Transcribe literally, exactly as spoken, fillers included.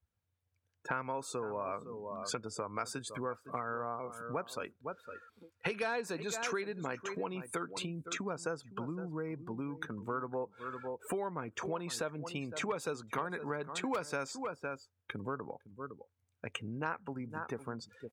Tom also, uh, also uh, sent us a message through our, our, uh, our website. website. Hey guys, I hey just guys, traded I just my traded twenty thirteen two S S Blu-ray Blue convertible, convertible for my twenty seventeen two S S Garnet Red two S S convertible. convertible. I cannot believe the difference